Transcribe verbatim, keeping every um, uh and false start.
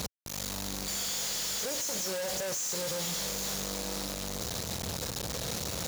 тридцать девятая серия.